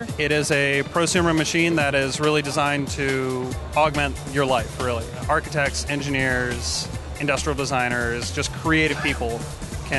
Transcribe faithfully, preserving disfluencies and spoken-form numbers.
It is a prosumer machine that is really designed to augment your life, really. Architects, engineers, industrial designers, just creative people